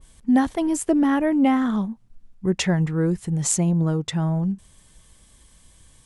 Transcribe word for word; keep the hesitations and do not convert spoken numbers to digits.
"Nothing is the matter now," returned Ruth in the same low tone.